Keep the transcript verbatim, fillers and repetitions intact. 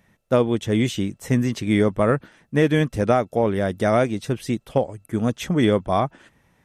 더부 자유시 천진치기 여발 내도는 대다 꼴이야 야가기 첩시 토 균아 침부 여바